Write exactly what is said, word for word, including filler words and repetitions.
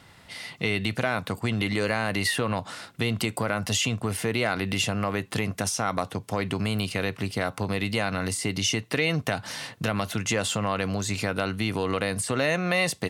eh, di Prato, quindi gli orari sono venti e quarantacinque feriale, diciannove e trenta sabato, poi domenica replica pomeridiana alle sedici e trenta, drammaturgia sonora e musica dal vivo Lorenzo Lemme,